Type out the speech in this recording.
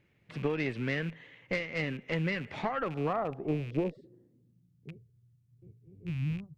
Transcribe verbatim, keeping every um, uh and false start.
responsibility as men. And, and, and man, part of love is just